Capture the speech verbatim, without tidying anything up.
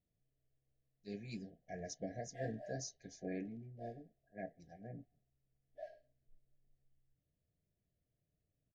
Debido a las bajas ventas que fue eliminado rápidamente.